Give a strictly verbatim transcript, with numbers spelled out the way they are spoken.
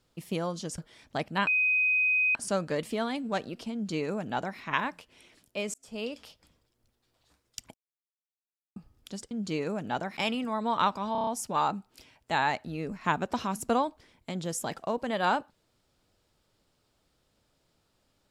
you feel just like not so good feeling, what you can do, another hack, is take just do another any normal alcohol swab that you have at the hospital and just like open it up